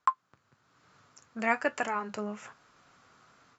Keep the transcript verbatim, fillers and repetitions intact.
драка тарантулов